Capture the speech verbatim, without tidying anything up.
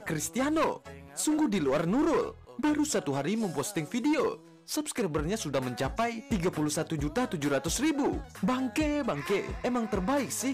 Cristiano, sungguh di luar Nurul, baru satu hari memposting video, subscribernya sudah mencapai tiga puluh satu juta tujuh ratus ribu. Bangke, bangke, emang terbaik sih